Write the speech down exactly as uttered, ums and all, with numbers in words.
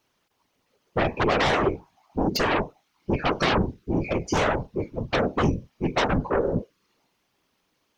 แบบกินอะไรมีโจ๊กมีข้าวต้มมีไข่เจียวมีขนมปังปิ้งมีปลาท่องโก